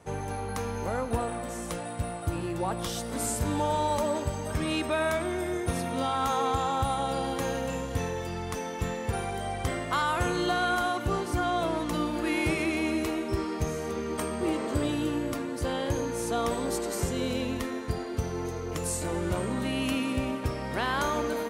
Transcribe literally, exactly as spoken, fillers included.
Where once we watched the small free birds fly, our love was on the wings, with dreams and songs to sing. It's so lonely round the